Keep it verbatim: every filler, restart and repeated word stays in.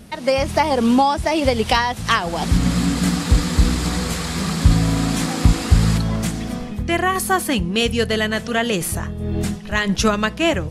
De estas hermosas y delicadas aguas. Terrazas en medio de la naturaleza. Rancho Amaquero.